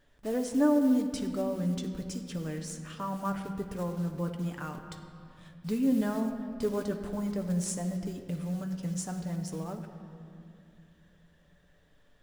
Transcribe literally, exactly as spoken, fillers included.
There is no need to go into particulars how Marfa Petrovna bought me out. Do you know to what a point of insanity a woman can sometimes love?